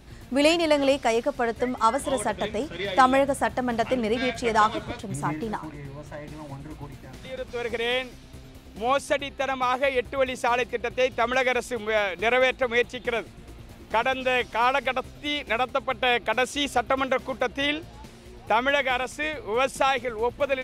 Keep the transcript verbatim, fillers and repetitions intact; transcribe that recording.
விளைநிலங்களை கையகப்படுத்தும் அவசர சட்டத்தை தமிழக சட்டமன்றத்தில் நிறைவேற்றியதாக குற்றம் சாட்டினார். மோசடித்தனமாக எட்டு வழி சாலை திட்டத்தை தமிழக அரசு நிறைவேற்ற முயற்சிக்கிறது. கடந்த காலகட்டத்தில் நடத்தப்பட்ட கடைசி சட்டமன்ற கூட்டத்தில் தமிழக அரசு விவசாயிகள் ஒப்புதல்